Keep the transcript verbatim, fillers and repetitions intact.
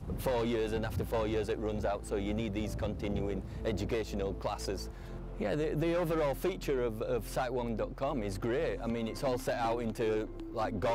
four years, and after four years it runs out, so you need these continuing educational classes. Yeah, the, the overall feature of, of site one dot com is great. I mean, it's all set out into like